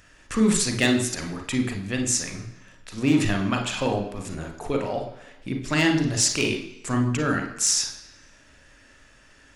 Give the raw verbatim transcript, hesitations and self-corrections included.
Proofs against him were too convincing to leave him much hope of an acquittal. He planned an escape from durance.